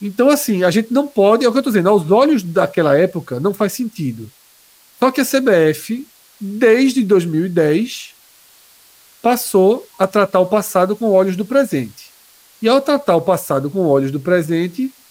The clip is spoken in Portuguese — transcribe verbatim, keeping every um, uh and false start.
Então, assim, a gente não pode, é o que eu estou dizendo, aos olhos daquela época não faz sentido. Só que a C B F, desde dois mil e dez, passou a tratar o passado com olhos do presente. E ao tratar o passado com olhos do presente,